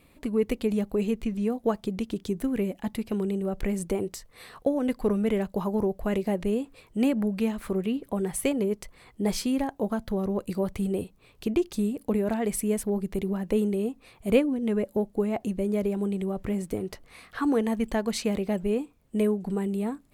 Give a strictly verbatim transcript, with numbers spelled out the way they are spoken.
ti gwĩtĩkĩria kwĩhĩtithio gwa Kindiki Kithure atuĩke mũnini wa president. Ũũ nĩ kũrũmĩrĩra kũhagũrwo kwa Rigathi nĩ mbunge ya bũrũri ona Senate na cira ũgatwarwo igoti-inĩ. Kindiki ũrĩa ũrarĩ C S wa ũgitĩri wa thĩinĩ rĩu nĩwe ũkuoya ithenya rĩa mũnini wa president. Hamwe na thitango cia Rigathi nĩ ungumania,